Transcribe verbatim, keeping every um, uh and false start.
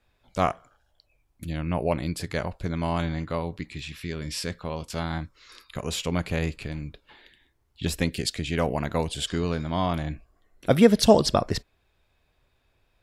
that, you know, not wanting to get up in the morning and go because you're feeling sick all the time, got the stomach ache, and you just think it's because you don't want to go to school in the morning. Have you ever talked about this?